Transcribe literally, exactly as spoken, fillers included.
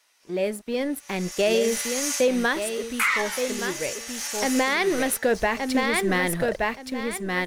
lesbians and gays, lesbians they and must gays, be forcibly raped. A man must go back to his manhood. Go back to his man.